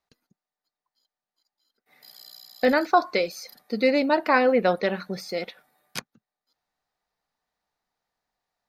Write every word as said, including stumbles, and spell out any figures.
Yn anffodus, dydw i ddim ar gael i ddod i'r achlysur.